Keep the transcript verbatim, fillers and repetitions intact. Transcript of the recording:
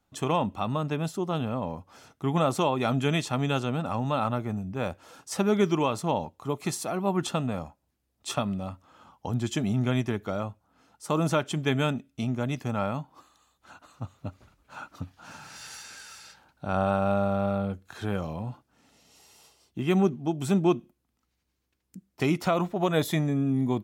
처럼 밤만 되면 쏘다녀요. 그러고 나서 얌전히 잠이나 자면 아무 말 안 하겠는데 새벽에 들어와서 그렇게 쌀밥을 찾네요. 참나, 언제쯤 인간이 될까요? 서른 살쯤 되면 인간이 되나요? 아, 그래요. 이게 뭐, 뭐 무슨 뭐 데이터로 뽑아낼 수 있는 것